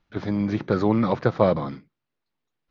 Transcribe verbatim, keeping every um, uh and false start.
Befinden sich Personen auf der Fahrbahn?